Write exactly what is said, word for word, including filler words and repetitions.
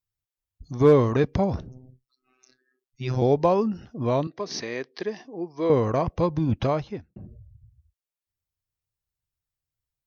Vøle på. I håballen var han på setret og vøla på butaket.